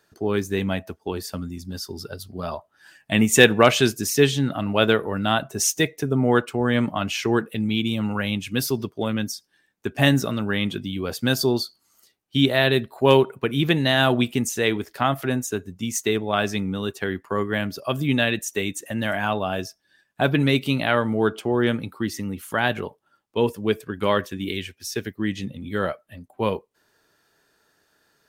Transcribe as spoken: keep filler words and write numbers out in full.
deploys, they might deploy some of these missiles as well. And he said Russia's decision on whether or not to stick to the moratorium on short and medium range missile deployments depends on the range of the U S missiles. He added, quote, but even now we can say with confidence that the destabilizing military programs of the United States and their allies have been making our moratorium increasingly fragile, both with regard to the Asia Pacific region and Europe, end quote.